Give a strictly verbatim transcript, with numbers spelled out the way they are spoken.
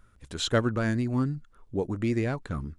If discovered by anyone, what would be the outcome?